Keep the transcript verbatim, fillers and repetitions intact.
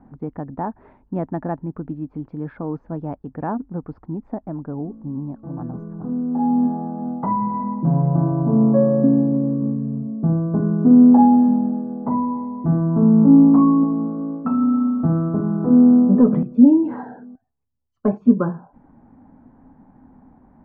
где когда неоднократный победитель телешоу «Своя игра», выпускница эм гэ у имени Ломоносова. Добрый день. Спасибо